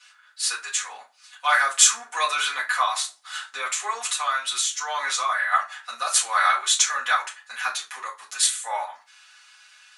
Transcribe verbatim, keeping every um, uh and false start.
said the troll. "I have two brothers in a castle. They are twelve times as strong as I am, and that's why I was turned out and had to put up with this farm."